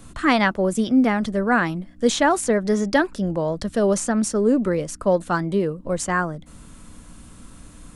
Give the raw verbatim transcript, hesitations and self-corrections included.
Pineapple was eaten down to the rind. The shell served as a dunking bowl to fill with some salubrious cold fondue or salad.